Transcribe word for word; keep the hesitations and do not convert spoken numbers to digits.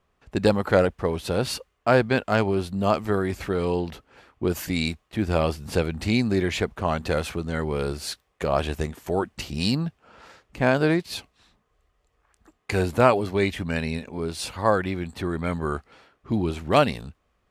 the democratic process. I admit I was not very thrilled with the two thousand seventeen leadership contest when there was, gosh, I think fourteen candidates, because that was way too many, and it was hard even to remember who was running.